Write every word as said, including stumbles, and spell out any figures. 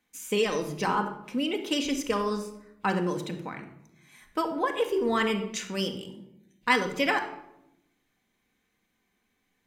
sales job, communication skills are the most important. But what if you wanted training? I looked it up.